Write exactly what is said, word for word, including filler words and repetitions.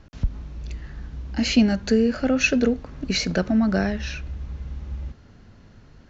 афина ты хороший друг и всегда помогаешь